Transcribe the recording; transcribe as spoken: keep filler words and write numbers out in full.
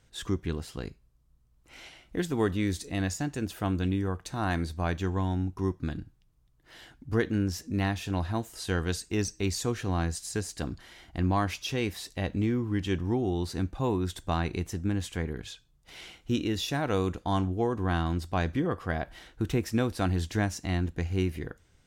scrupulously. Here's the word used in a sentence from the New York Times by Jerome Groopman. Britain's National Health Service is a socialized system, and Marsh chafes at new rigid rules imposed by its administrators. He is shadowed on ward rounds by a bureaucrat who takes notes on his dress and behavior.